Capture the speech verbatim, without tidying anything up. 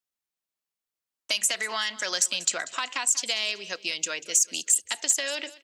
Thanks, everyone, for listening to our podcast today. We hope you enjoyed this week's episode.